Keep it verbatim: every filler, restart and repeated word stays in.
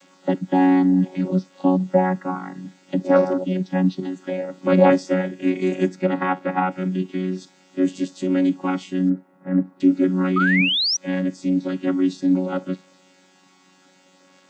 But then it was pulled back on. It tells that the intention is there. Like I said, it, it, it's gonna have to happen because there's just too many questions and too good writing, and it seems like every single episode